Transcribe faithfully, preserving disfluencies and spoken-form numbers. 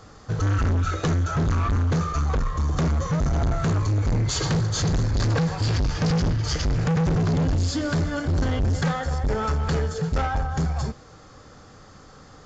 Children think that's strong as fuck.